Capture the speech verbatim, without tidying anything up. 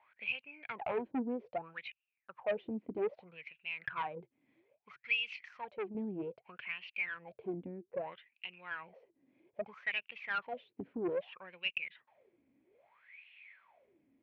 the hidden and awful wisdom which apportions the destinies of mankind, is pleased so to humiliate and cast down the tender, good, and wise, and to set up the selfish, the foolish, or the wicked.